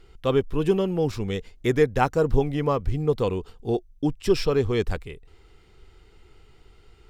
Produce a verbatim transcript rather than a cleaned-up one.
তবে প্রজনন মৌসুমে এদের ডাকার ভঙ্গিমা ভিন্নতর ও উচ্চস্বরে হয়ে থাকে